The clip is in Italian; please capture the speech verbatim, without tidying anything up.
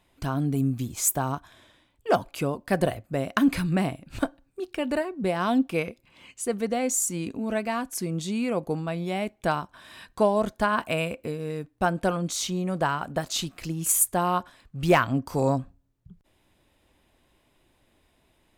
mutande in vista, l'occhio cadrebbe anche a me, ma mi cadrebbe anche se vedessi un ragazzo in giro con maglietta corta e eh, pantaloncino da, da ciclista bianco.